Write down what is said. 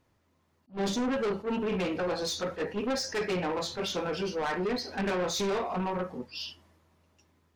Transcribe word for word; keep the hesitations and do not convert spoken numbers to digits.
Mesura del compliment de les expectatives que tenen les persones usuàries en relació amb el recurs.